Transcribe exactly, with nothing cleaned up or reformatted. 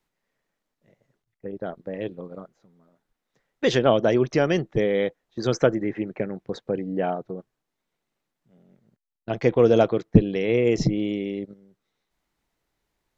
Eh, per carità, bello, però insomma. Invece no, dai, ultimamente ci sono stati dei film che hanno un po' sparigliato. Mm, Anche quello della Cortellesi.